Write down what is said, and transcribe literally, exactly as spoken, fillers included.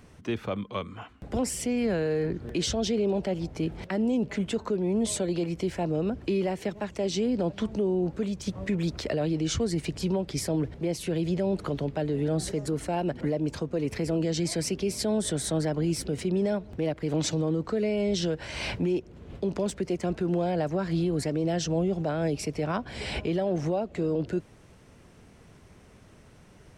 Des femmes-hommes. Penser euh, et changer les mentalités, amener une culture commune sur l'égalité femmes-hommes et la faire partager dans toutes nos politiques publiques. Alors il y a des choses effectivement qui semblent bien sûr évidentes quand on parle de violences faites aux femmes. La métropole est très engagée sur ces questions, sur le sans-abrisme féminin, mais la prévention dans nos collèges, mais on pense peut-être un peu moins à la voirie, aux aménagements urbains, et cetera. Et là on voit qu'on peut